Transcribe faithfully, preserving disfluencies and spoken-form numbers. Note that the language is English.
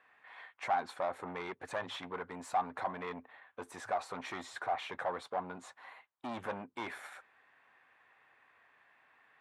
transfer for me. It potentially would have been Son coming in, as discussed on Tuesday's Clash of Correspondence, even if